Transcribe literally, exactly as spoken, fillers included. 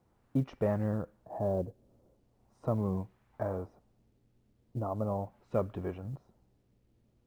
each banner had samu as nominal subdivisions.